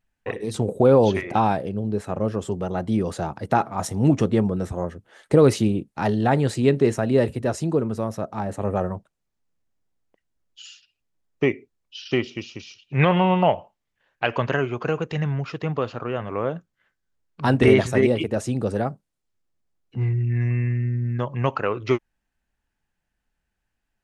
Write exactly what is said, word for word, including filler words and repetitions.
porque es un juego que Sí, está en un desarrollo superlativo, o sea, está hace mucho tiempo en desarrollo. Creo que si al año siguiente de salida del G T A cinco lo empezamos a, a desarrollar, ¿no? sí, sí, sí, sí, sí. No, no, no, no. Al contrario, yo creo que tienen mucho tiempo desarrollándolo, ¿eh? Antes de la Desde salida del que... G T A cinco, ¿será? Mm, No, no creo. Yo